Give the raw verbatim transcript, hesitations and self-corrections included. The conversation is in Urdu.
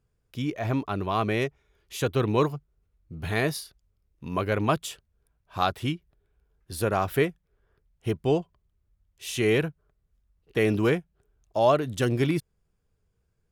کی اہم انواع میں شتر مرغ، بھینس، مگرمچھ، ہاتھی، زرافے، ہپو، شیر، تیندوے اور جنگلی